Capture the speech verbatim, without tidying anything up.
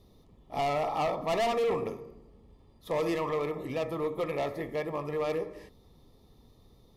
പല ആളുകളുണ്ട്, സ്വാധീനമുള്ളവരും ഇല്ലാത്തവരും ഒക്കെ ഉണ്ട്, രാഷ്ട്രീയക്കാർ, മന്ത്രിമാർ.